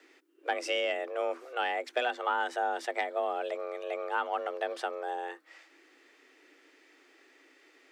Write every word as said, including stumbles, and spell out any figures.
man kan sige, at nu, når jeg ikke spiller så meget, så, så kan jeg gå og lægge, lægge en arm rundt om dem, som, øh,